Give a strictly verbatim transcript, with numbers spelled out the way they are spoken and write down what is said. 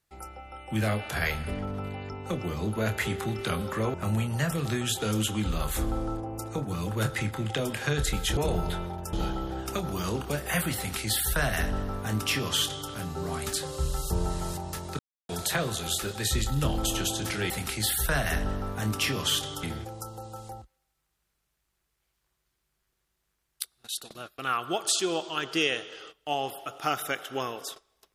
Without pain. A world where people don't grow and we never lose those we love. A world where people don't hurt each other. A world where everything is fair and just and right. The Bible tells us that this is not just a dream. Everything is fair and just. Let's stop there for now. What's your idea of a perfect world?